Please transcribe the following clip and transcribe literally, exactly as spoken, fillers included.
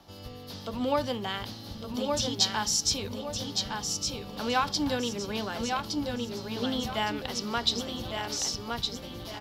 But more than that, but they more teach than that, us too. They teach us too. And we often don't even realize. And we often don't even realize. We need them as much as they need them as much as they need them.